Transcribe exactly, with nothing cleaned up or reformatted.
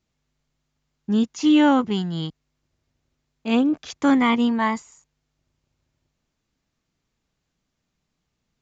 日曜日に延期となります。